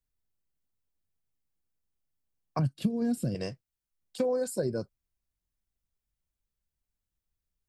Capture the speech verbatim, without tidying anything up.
あ、京野菜ね。京野菜だ。